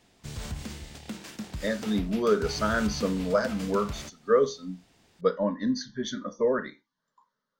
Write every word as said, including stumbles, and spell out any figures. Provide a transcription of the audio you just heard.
Anthony Wood assigned some Latin works to Grocyn, but on insufficient authority.